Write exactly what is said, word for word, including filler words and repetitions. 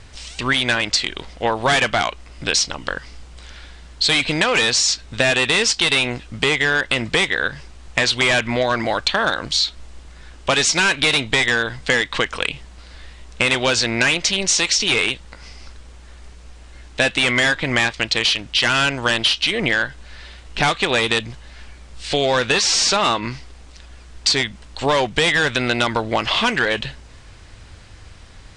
three ninety-two, or right about this number. So you can notice that it is getting bigger and bigger as we add more and more terms, but it's not getting bigger very quickly. And it was in nineteen sixty-eight that the American mathematician John Rensch Junior calculated for this sum to grow bigger than the number one hundred,